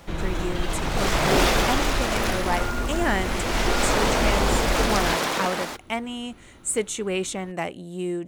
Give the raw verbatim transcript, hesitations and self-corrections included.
for you to co-create anything in your life and to transform out of any situation that you